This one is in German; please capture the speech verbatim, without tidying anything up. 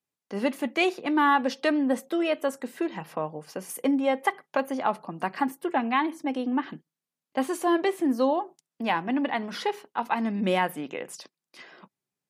Das wird für dich immer bestimmen, dass du jetzt das Gefühl hervorrufst, dass es in dir zack plötzlich aufkommt. Da kannst du dann gar nichts mehr gegen machen. Das ist so ein bisschen so, ja, wenn du mit einem Schiff auf einem Meer segelst.